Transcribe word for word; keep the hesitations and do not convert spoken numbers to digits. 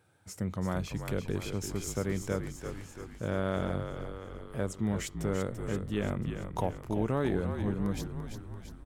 Aztán a másik kérdés az, hogy szerinted ez most egy ilyen kapóra jön, hogy most